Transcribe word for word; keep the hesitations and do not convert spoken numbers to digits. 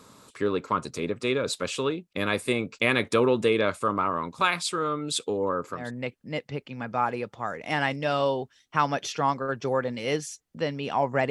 purely quantitative data, especially. And I think anecdotal data from our own classrooms or from They're nit- nitpicking my body apart. And I know how much stronger Jordan is than me already.